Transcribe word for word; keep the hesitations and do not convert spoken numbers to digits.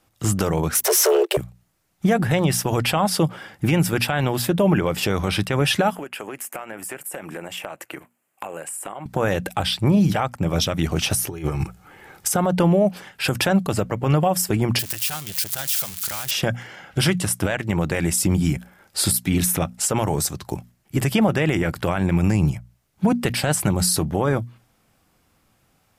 здорових стосунків. Як геній свого часу, він, звичайно, усвідомлював, що його життєвий шлях, вочевидь, стане взірцем для нащадків. Але сам поет аж ніяк не вважав його щасливим. Саме тому Шевченко запропонував своїм читачам і читачкам краще життєствердні моделі сім'ї, суспільства, саморозвитку. І такі моделі є актуальними нині. Будьте чесними з собою,